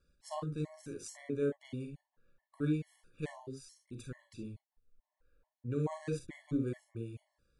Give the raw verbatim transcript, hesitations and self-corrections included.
Something exists in the grief, hills, eternity. Nor this behooves me,